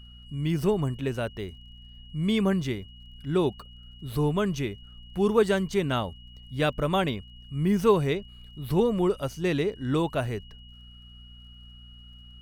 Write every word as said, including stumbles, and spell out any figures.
मिझो म्हटले जाते. मी म्हणजे लोक, झो म्हणजे पूर्वजांचे नाव, याप्रमाणे मिझो हे झो मूळ असलेले लोक आहेत.